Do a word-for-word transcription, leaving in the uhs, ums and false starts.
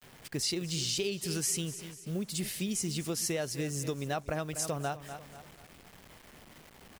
Fica cheio de jeitos assim, muito difíceis de você às vezes dominar para realmente se tornar